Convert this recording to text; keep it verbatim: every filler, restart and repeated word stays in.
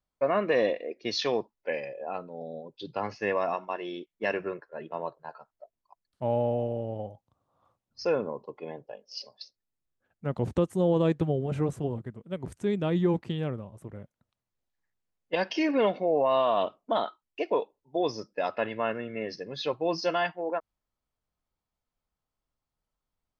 なんで化粧って、あの、ちょっと男性はあんまりやる文化が今までなかった。ああ、そういうのをドキュメンタリーにしました。なんか二つの話題とも面白そうだけど、なんか普通に内容気になるな、それ。野球部の方は、まあ、結構坊主って当たり前のイメージで、むしろ坊主じゃない方が